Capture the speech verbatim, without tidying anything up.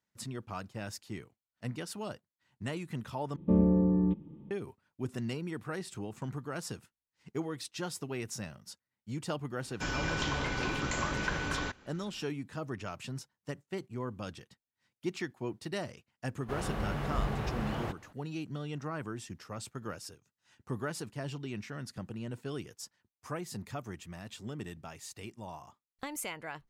It's in your podcast queue. And guess what? Now you can call them too with the Name Your Price tool from Progressive. It works just the way it sounds. You tell Progressive how much you want to pay for car insurance, and they'll show you coverage options that fit your budget. Get your quote today at Progressive dot com to join the over twenty-eight million drivers who trust Progressive. Progressive Casualty Insurance Company and Affiliates. Price and coverage match limited by state law. I'm Sandra,